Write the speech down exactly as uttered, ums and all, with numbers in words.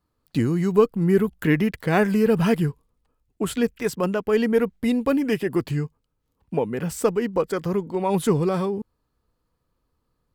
त्यो युवक मेरो क्रेडिट कार्ड लिएर भाग्यो। उसले त्यसभन्दा पहिले मेरो पिन पनि देखेको थियो। म मेरा सबै बचतहरू गुमाउँछु होला हौ।